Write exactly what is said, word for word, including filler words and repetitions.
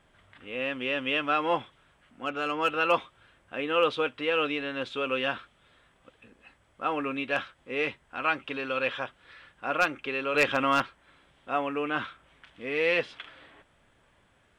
Bien, bien, bien, vamos. Muérdalo, muérdalo. Ahí no lo suelte, ya lo tiene en el suelo ya. Vamos, Lunita. Eh, arránquele la oreja. Arránquele la oreja nomás. Vamos, Luna. Eso.